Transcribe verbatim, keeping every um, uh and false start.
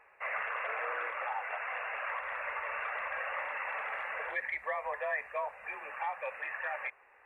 Whiskey Bravo nine, Golf Zulu Alpha, please copy.